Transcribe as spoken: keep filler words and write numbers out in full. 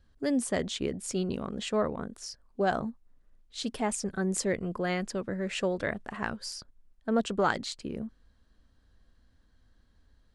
Lynn said she had seen you on the shore once. Well, she cast an uncertain glance over her shoulder at the house. I'm much obliged to you.